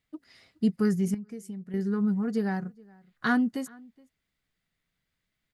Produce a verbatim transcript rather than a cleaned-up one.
y pues dicen que siempre es lo mejor llegar antes